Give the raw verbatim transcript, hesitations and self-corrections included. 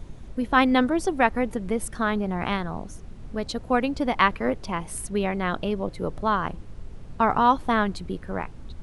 We find numbers of records of this kind in our annals, which, according to the accurate tests we are now able to apply, are all found to be correct.